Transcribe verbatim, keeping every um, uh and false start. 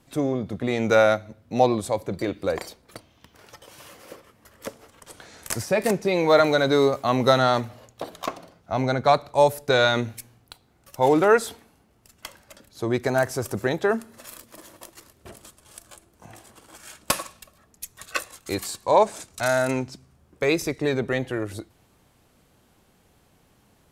tool to clean the models of the build plate. The second thing what I'm going to do, I'm going to I'm going to cut off the holders so we can access the printer. It's off, and basically the printer